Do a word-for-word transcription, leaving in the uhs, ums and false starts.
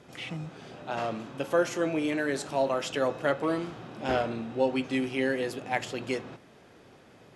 Um, the first room we enter is called our sterile prep room. Um, what we do here is actually get